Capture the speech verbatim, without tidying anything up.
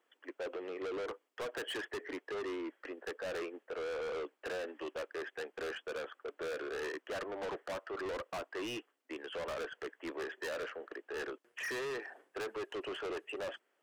explica domniilor. Toate aceste criterii, printre care intră trendul, dacă este în creștere, în scădere, chiar numărul paturilor A T I din zona respectivă este iarăși un criteriu. Ce trebuie totuși să rețină